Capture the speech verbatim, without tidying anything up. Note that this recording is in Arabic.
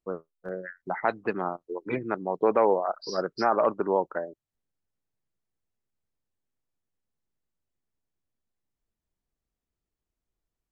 لحد ما واجهنا الموضوع ده وع- وعرفناه على أرض الواقع يعني.